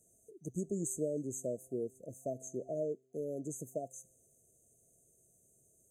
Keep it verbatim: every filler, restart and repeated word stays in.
the people you surround yourself with affects your art and just affects